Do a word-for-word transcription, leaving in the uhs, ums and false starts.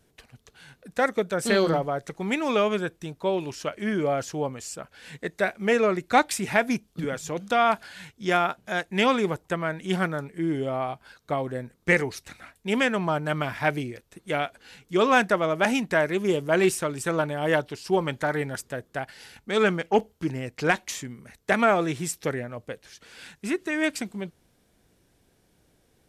Tarkoittaa seuraavaa, mm. että kun minulle opetettiin koulussa Y A Suomessa, että meillä oli kaksi hävittyä sotaa ja äh, ne olivat tämän ihanan Y A-kauden perustana. Nimenomaan nämä häviöt. Ja jollain tavalla vähintään rivien välissä oli sellainen ajatus Suomen tarinasta, että me olemme oppineet läksymme. Tämä oli historian opetus. Ja sitten yhdeksänkymmentä